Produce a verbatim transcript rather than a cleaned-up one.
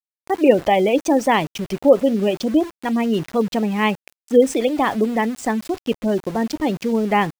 Phát biểu tại lễ trao giải, Chủ tịch Quốc hội Vương Đình Huệ cho biết năm hai nghìn không trăm hai mươi hai, dưới sự lãnh đạo đúng đắn, sáng suốt, kịp thời của Ban Chấp hành Trung ương Đảng,